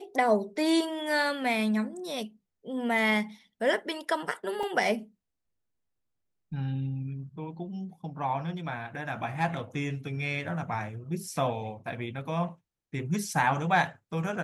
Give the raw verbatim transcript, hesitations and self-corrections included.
đầu tiên ờ, mà nhóm nhạc mà Blackpink comeback đúng không bạn? Ừm, tôi cũng không rõ nữa, nhưng mà đây là bài hát đầu tiên tôi nghe, đó là bài Whistle, tại vì nó có tiếng huýt sáo nữa bạn. Tôi rất là